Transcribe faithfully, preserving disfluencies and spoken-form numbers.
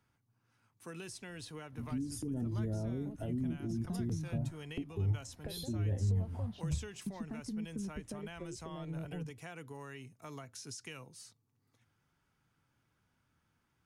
For listeners who have devices with Alexa, you can ask Alexa to enable Investment Insights or search for Investment Insights on Amazon under the category Alexa Skills.